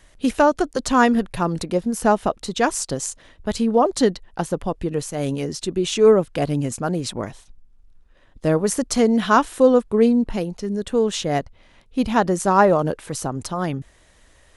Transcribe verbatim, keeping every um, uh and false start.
He felt that the time had come to give himself up to justice, but he wanted, as the popular saying is, to be sure of getting his money's worth. There was the tin half full of green paint in the tool shed. He'd had his eye on it for some time.